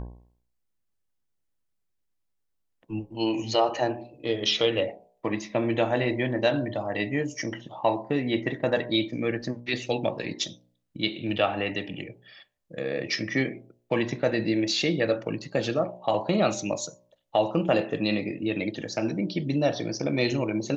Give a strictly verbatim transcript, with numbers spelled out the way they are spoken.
Bu zaten e, şöyle politika müdahale ediyor. Neden müdahale ediyoruz? Çünkü halkı yeteri kadar eğitim öğretim üyesi olmadığı için ye- müdahale edebiliyor. E, çünkü politika dediğimiz şey ya da politikacılar halkın yansıması. Halkın taleplerini yerine, yerine getiriyor. Sen dedin ki binlerce mesela mezun oluyor. Mesela